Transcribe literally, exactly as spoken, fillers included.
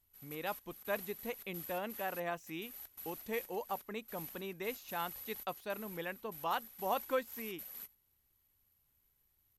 ਮੇਰਾ ਪੁੱਤਰ ਜਿੱਥੇ ਇੰਟਰਨ ਕਰ ਰਿਹਾ ਸੀ, ਉੱਥੇ ਉਹ ਆਪਣੀ ਕੰਪਨੀ ਦੇ ਸ਼ਾਂਤਚਿੱਤ ਅਫ਼ਸਰ ਨੂੰ ਮਿਲਣ ਤੋਂ ਬਾਅਦ ਬਹੁਤ ਖੁਸ਼ ਸੀ।